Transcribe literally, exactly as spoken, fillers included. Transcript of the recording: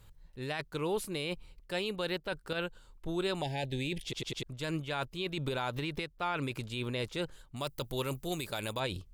Lacrosse ने केईं ब'रें तक्कर पूरे महाद्वीप च जनजातियें दी बिरादरी ते धार्मिक जीवनै च म्हत्तवपूर्ण भूमिका नभाई।